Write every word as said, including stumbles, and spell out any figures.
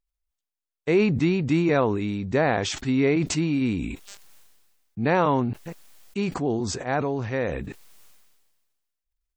addle-pate. Noun equals addle head.